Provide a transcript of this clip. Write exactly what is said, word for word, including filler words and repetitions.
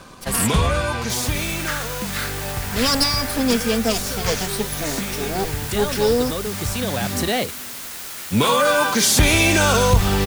没有呢，春节期间可以吃的就是腐竹，腐竹。